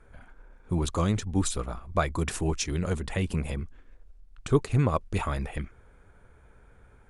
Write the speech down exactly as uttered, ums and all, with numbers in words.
who was going to Bussorah by good fortune overtaking him, took him up behind him.